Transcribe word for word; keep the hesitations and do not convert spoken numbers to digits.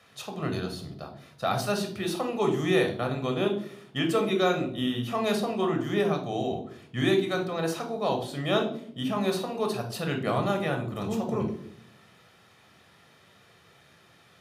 처분을 내렸습니다. 자, 아시다시피 선고 유예라는 거는 일정 기간 이 형의 선고를 유예하고 유예 기간 동안에 사고가 없으면 이 형의 선고 자체를 면하게 하는 그런 처분.